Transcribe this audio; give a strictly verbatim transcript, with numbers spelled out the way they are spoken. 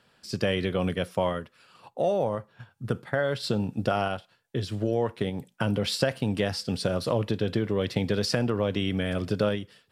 today they're going to get fired. Or the person that is working and they're second guess themselves. Oh, did I do the right thing? Did I send the right email? Did I